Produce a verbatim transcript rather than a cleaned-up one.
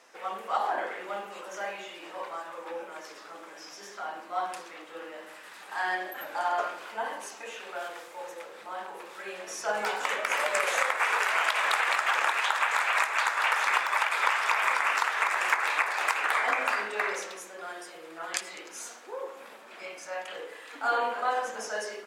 Wonderful. I find it really wonderful because I usually help my home organise these conferences. This time Michael's been doing it. And um, can I have a special round of applause for Michael for bringing so much to us? I've been doing it since the nineteen nineties. Exactly. Um, Michael's an associate